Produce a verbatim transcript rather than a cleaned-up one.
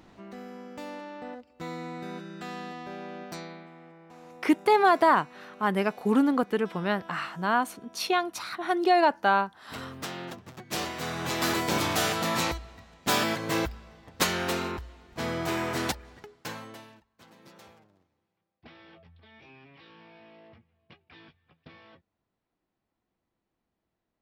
그때마다 아 내가 고르는 것들을 보면 아 나 취향 참 한결같다.